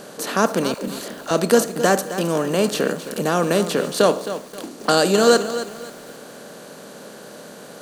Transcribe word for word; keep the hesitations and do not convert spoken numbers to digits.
it's happening uh, because that's in our nature, in our nature. So, uh, you know that